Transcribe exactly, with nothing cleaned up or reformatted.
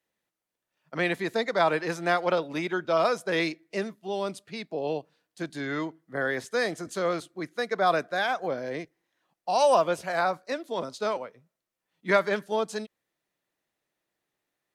I mean, if you think about it, isn't that what a leader does? They influence people to do various things. And so as we think about it that way, all of us have influence, don't we? You have influence in